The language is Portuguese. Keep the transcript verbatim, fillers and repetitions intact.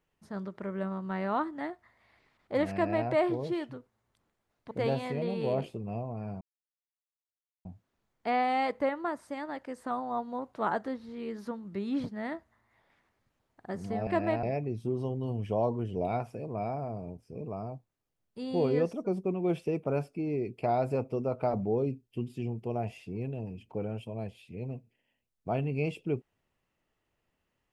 sendo o problema maior, né? Ele fica meio É, poxa. perdido. Ele Tem assim eu não ali. gosto, não. É. É, tem uma cena que são amontoados de zumbis, né? Assim, fica meio. É, eles usam nos jogos lá, sei lá, sei lá. Pô, e outra Isso. coisa que eu não gostei, parece que, que a Ásia toda acabou e tudo se juntou na China, os coreanos estão na China, mas ninguém explicou